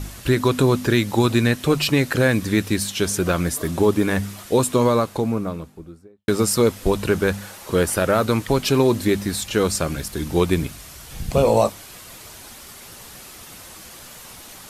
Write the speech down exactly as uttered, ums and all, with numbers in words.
Prije gotovo tri godine, točnije krajem dvije tisuće sedamnaeste. godine, osnovala komunalno poduzeće za svoje potrebe koje je sa radom počelo u dvije tisuće osamnaestoj. godini. Pa je ovako.